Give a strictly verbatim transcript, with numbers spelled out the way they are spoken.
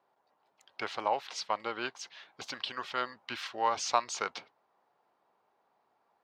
Der Verlauf des Wanderwegs ist im Kinofilm Before Sunset.